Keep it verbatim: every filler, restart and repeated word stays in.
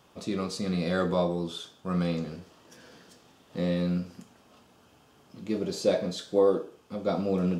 until you don't see any air bubbles remaining. And give it a second squirt. I've got more than